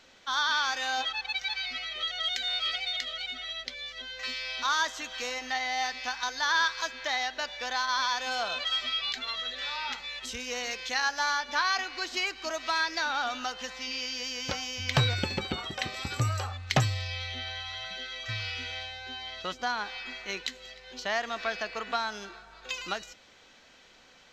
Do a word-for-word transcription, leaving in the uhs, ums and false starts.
आश के नयथ अल्लाह अस्ते बकरार छिए ख्याला धार खुशी कुर्बान मखसी दोस्ता एक शहर में पढ़ता कुर्बान मखसी